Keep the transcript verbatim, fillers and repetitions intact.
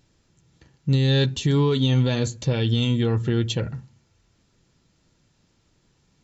Need to invest in your future.